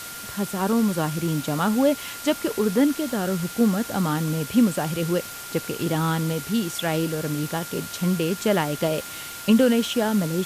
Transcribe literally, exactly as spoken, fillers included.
हजारों मुजाहिरीन जमा हुए, जबकि उर्दन के दारुल हुकूमत अमान में भी मुजाहिरे हुए, जबकि ईरान में भी इसराइल और अमेरिका के झंडे जलाए गए। Indonesia, Malaysia